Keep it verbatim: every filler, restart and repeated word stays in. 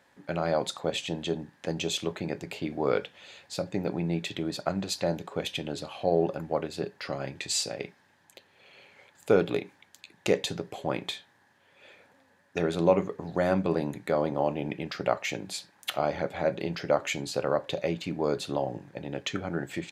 an I E L T S question than just looking at the key word. Something that we need to do is understand the question as a whole and what is it trying to say. Thirdly, get to the point. There is a lot of rambling going on in introductions. I have had introductions that are up to eighty words long, and in a two hundred fifty